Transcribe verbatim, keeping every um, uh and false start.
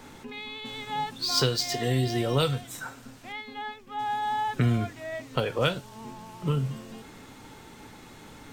Says today is the eleventh. Hmm. Wait, what? Hmm.